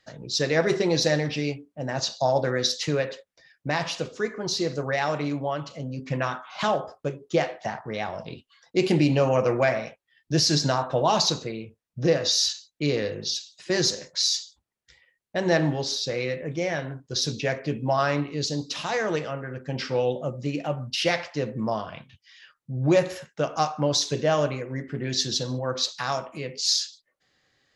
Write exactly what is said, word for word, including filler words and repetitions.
And he said, everything is energy, and that's all there is to it. Match the frequency of the reality you want, and you cannot help but get that reality. It can be no other way. This is not philosophy. This is physics. And then we'll say it again. The subjective mind is entirely under the control of the objective mind. With the utmost fidelity, it reproduces and works out its